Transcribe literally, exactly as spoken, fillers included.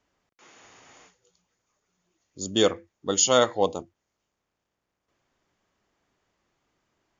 сбер большая охота